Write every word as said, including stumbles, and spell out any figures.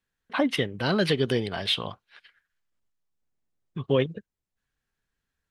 太简单了，这个对你来说，我应